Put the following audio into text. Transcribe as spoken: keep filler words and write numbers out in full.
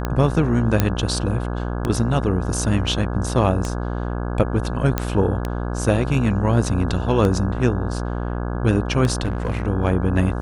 Above the room they had just left was another of the same shape and size, but with an oak floor, sagging and rising into hollows and hills, where the joist had rotted away beneath.